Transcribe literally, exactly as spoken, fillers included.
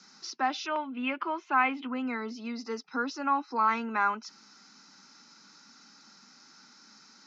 Special vehicle-sized wingers used as personal flying mounts.